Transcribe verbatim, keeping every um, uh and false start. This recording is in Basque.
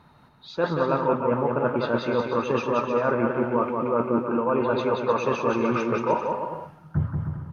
Zer nolako demokratizazio prozesuak behar ditugu aktibatu globalizazio prozesuari eusteko?